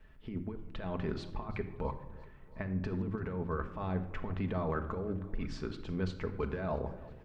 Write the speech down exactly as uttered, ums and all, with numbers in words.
He whipped out his pocketbook and delivered over five twenty-dollar gold pieces to Mister Waddell